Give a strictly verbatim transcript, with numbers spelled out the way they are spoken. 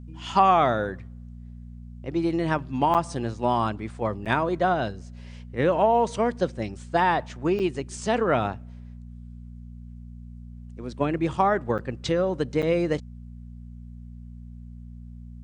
hard. Maybe he didn't have moss in his lawn before. Now he does. All sorts of things, thatch, weeds, et cetera. It was going to be hard work until the day that